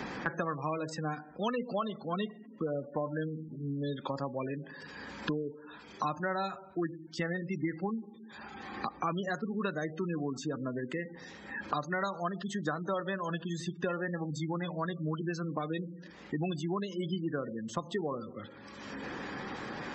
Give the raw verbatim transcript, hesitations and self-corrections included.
থাকতে আমার ভালো লাগছে না, অনেক অনেক অনেক প্রবলেমের কথা বলেন। তো আপনারা ওই চ্যানেলটি দেখুন। আমি এতটুকুটা দায়িত্ব নিয়ে বলছি আপনাদেরকে, আপনারা অনেক কিছু জানতে পারবেন, অনেক কিছু শিখতে পারবেন এবং জীবনে অনেক মোটিভেশন পাবেন এবং জীবনে এগিয়ে যেতে পারবেন, সবচেয়ে বড় ব্যাপার।